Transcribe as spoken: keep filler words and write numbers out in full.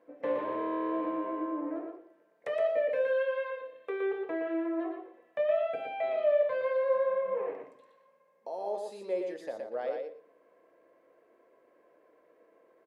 All C major sounding, right?